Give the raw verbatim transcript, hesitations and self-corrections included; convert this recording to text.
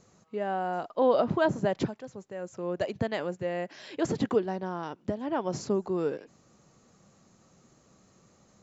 ya oh uh, who else was there Chuck-Joss was there also the internet was there it was such a good line up the line up was so good